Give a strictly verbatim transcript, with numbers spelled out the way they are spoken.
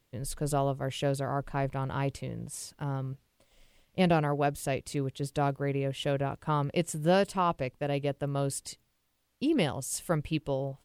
because all of our shows are archived on iTunes um, and on our website, too, which is dog radio show dot com. It's the topic that I get the most emails from people